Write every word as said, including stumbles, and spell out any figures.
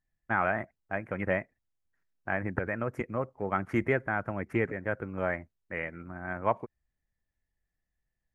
nào đấy. Đấy kiểu như thế. Đấy thì tớ sẽ nốt chi, nốt cố gắng chi tiết ra, xong rồi chia tiền cho từng người để mà góp